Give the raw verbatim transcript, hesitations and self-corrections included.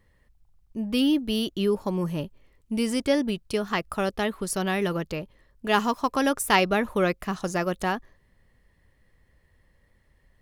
ডিবিইউসমূহে digital বিত্তীয় সাক্ষৰতাৰ সূচনাৰ লগতে গ্ৰাহকসকলক চাইবাৰ সুৰক্ষা সজাগতা